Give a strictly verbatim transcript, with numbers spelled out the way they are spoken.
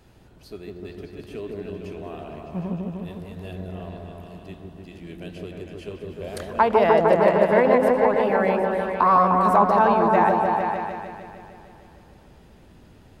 So they, they took the children in July, mm-hmm. and, and then um, did, did you eventually get the children back? I did. The, the, the very next court hearing, because um, I'll tell you that